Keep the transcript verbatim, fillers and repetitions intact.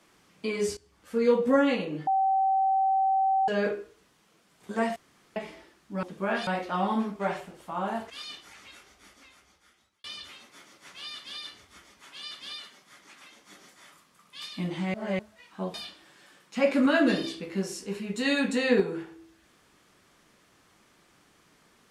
is for your brain. So left leg, right breath, right arm, breath of fire. Inhale, hold. Take a moment, because if you do do